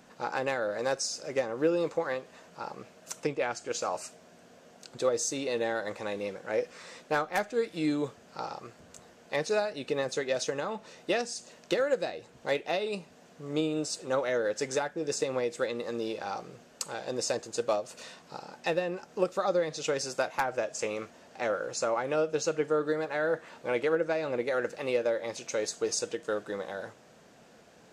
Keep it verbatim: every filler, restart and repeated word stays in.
uh, an error. And that's, again, a really important um, thing to ask yourself. Do I see an error, and can I name it, right? Now, after you um, answer that, you can answer it yes or no. Yes, get rid of A, right? A means no error. It's exactly the same way it's written in the um, uh, in the sentence above. Uh, and then look for other answer choices that have that same error. So I know that there's subject-verb agreement error. I'm going to get rid of A. I'm going to get rid of any other answer choice with subject-verb agreement error.